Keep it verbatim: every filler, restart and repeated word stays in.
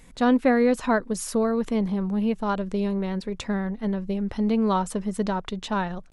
John Ferrier's heart was sore within him when he thought of the young man's return and of the impending loss of his adopted child.